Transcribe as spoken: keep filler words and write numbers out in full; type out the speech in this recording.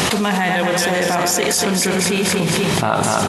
From my head, I would say about six hundred people. That's